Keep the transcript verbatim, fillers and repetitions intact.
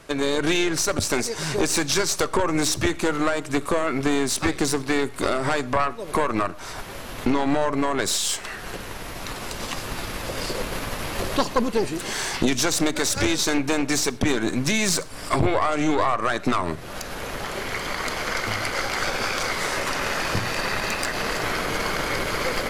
the real substance. It's uh, just a corner speaker like the, cor the speakers of the uh, Hyde Park corner. No more, no less. You just make a speech and then disappear. These who are you are right now.